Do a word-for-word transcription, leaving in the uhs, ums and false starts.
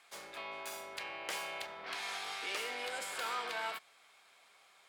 In your song of